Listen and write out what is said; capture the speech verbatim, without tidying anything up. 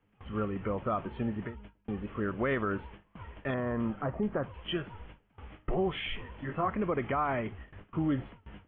really built up as soon as he, as soon as he cleared waivers. And I think that's just bullshit. You're talking about a guy who is